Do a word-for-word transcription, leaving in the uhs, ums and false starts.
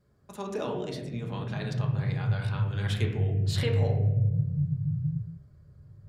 Dat hotel is het in ieder geval een kleine stap naar, ja, daar gaan we naar Schiphol. Schiphol.